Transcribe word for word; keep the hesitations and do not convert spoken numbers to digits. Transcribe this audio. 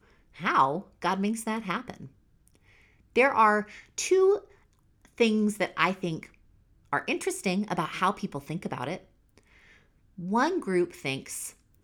how God makes that happen. There are two things that I think are interesting about how people think about it. One group thinks